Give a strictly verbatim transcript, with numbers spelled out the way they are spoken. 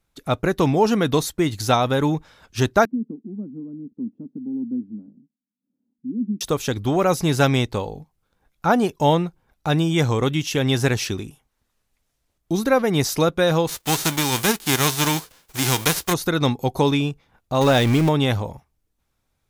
a preto môžeme dospieť k záveru, že takéto uvažovanie v tom čase bolo bežné. Ježiš to však dôrazne zamietol. Ani on, ani jeho rodičia nezrešili. Uzdravenie slepého spôsobilo veľký rozruch v jeho bezprostrednom okolí, ale aj mimo neho.